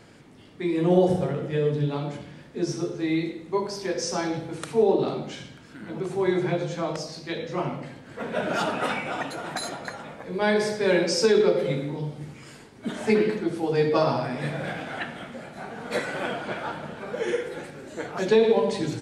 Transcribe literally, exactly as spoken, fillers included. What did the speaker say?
being an author at the Oldie Lunch is that the books get signed before lunch and before you've had a chance to get drunk. In my experience, sober people think before they buy. I don't want you to